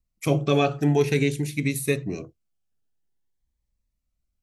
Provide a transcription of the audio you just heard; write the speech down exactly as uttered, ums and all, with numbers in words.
Çok da vaktim boşa geçmiş gibi hissetmiyorum.